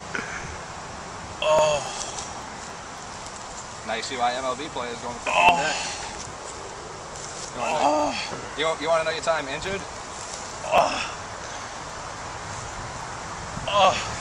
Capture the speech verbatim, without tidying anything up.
Oh. Now you see why M L B players going to oh. deck. You want, to oh. you, you want to know your time injured? Oh. Oh.